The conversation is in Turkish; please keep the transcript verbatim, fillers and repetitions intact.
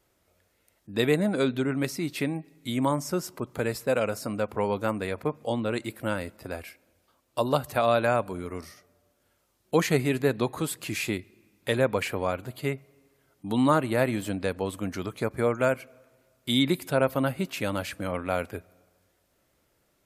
Devenin öldürülmesi için imansız putperestler arasında propaganda yapıp onları ikna ettiler. Allah Teala buyurur, o şehirde dokuz kişi elebaşı vardı ki, bunlar yeryüzünde bozgunculuk yapıyorlar, iyilik tarafına hiç yanaşmıyorlardı.